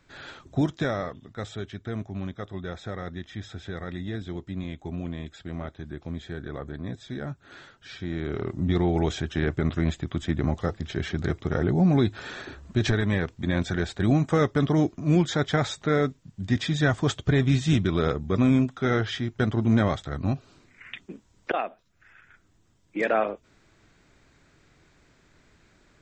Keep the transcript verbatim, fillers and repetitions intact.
Curtea, ca să cităm comunicatul de aseară, a decis să se ralieze opiniei comune exprimate de Comisia de la Veneția și Biroul O S C E pentru Instituții Democratice și Drepturi ale Omului. P C R M, bineînțeles, triumfă. Pentru mulți această decizie a fost previzibilă, bănuim că și pentru dumneavoastră, nu? Da. Era